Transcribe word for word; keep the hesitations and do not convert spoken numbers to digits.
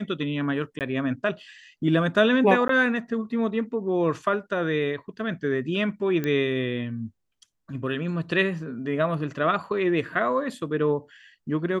tenía mayor claridad mental. Y lamentablemente claro. ahora en este último tiempo, por falta de justamente de tiempo y de y por el mismo estrés, digamos, del trabajo, he dejado eso, pero yo creo